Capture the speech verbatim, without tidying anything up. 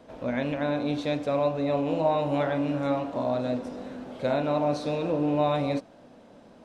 وعن عائشة رضي الله عنها قالت كان رسول الله